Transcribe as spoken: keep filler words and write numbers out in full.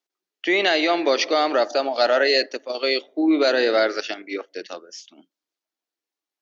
تو این ایام باشگاه هم رفتم و قراره یه اتفاقای خوبی برای ورزشم بیفته تابستون.